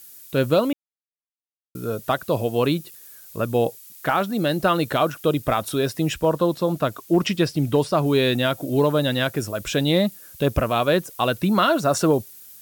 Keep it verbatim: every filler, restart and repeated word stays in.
To je veľmi takto hovoriť, lebo každý mentálny coach, ktorý pracuje s tým športovcom, tak určite s ním dosahuje nejakú úroveň a nejaké zlepšenie. To je prvá vec, ale ty máš za sebou